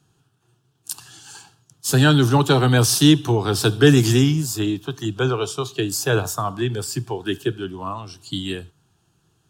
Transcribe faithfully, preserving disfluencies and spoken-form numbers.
Seigneur, nous voulons te remercier pour cette belle Église et toutes les belles ressources qu'il y a ici à l'Assemblée. Merci pour l'équipe de louanges qui